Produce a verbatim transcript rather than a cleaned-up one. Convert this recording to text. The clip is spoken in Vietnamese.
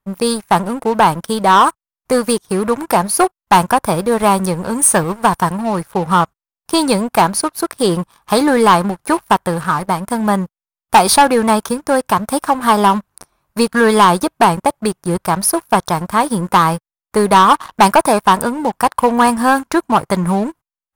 hành vi, phản ứng của bạn khi đó. Từ việc hiểu đúng cảm xúc, bạn có thể đưa ra những ứng xử và phản hồi phù hợp. Khi những cảm xúc xuất hiện, hãy lùi lại một chút và tự hỏi bản thân mình. Tại sao điều này khiến tôi cảm thấy không hài lòng? Việc lùi lại giúp bạn tách biệt giữa cảm xúc và trạng thái hiện tại. Từ đó, bạn có thể phản ứng một cách khôn ngoan hơn trước mọi tình huống.